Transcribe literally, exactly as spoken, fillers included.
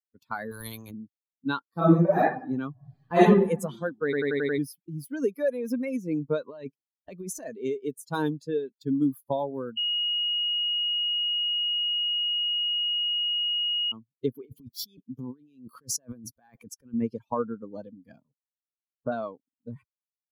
retiring and not coming back, you know? I know it's a heartbreak. He's, he's really good. He was amazing. But like like we said, it, it's time to, to move forward. If we, if we keep bringing Chris Evans back, it's going to make it harder to let him go. So